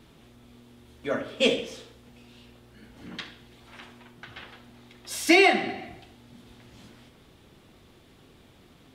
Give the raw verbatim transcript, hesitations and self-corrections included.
You're his. Sin